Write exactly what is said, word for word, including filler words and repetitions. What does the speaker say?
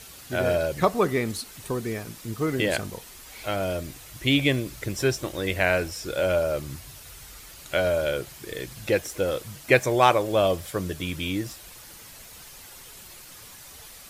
Uh, a couple of games toward the end, including yeah. the Sun Bowl. Um, Pegan consistently has um, uh, gets the gets a lot of love from the D Bs.